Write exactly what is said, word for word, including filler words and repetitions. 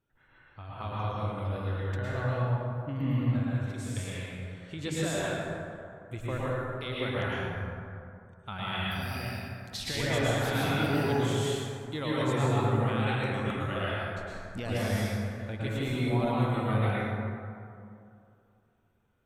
How come you your eternal? Mm-hmm. And he's saying, he just said, before, before Abraham, I am. Straight up, you know, it's not grammatically correct. Yes. Like, if you want to be right,